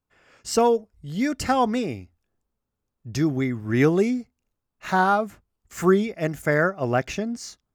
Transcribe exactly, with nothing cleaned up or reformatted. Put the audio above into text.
So you tell me, do we really have free and fair elections?